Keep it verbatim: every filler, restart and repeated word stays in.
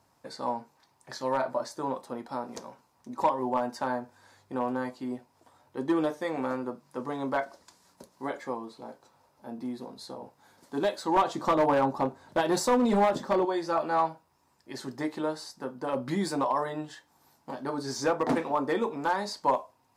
So it's alright, but it's still not twenty pounds, you know. You can't rewind time, you know. Nike, they're doing their thing, man. They're, they're bringing back retros, like, and these ones. So the next Huarache colorway on come, like, there's so many Huarache colorways out now, it's ridiculous. The, the abusing the orange, like, there was this zebra print one, they look nice, but